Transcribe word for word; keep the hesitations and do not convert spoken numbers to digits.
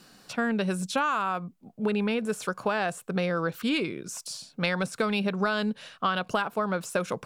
return to his job, when he made this request, the mayor refused. Mayor Moscone had run on a platform of social